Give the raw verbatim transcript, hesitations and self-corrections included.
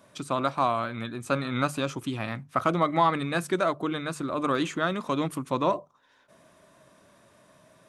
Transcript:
مش صالحة إن الإنسان الناس يعيشوا فيها يعني، فخدوا مجموعة من الناس كده أو كل الناس اللي قدروا يعيشوا يعني، وخدوهم في الفضاء.